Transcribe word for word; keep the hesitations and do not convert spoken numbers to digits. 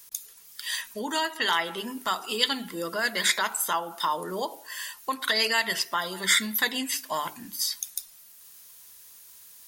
Rudolf Leiding war Ehrenbürger der Stadt São Paulo und Träger des Bayerischen Verdienstordens.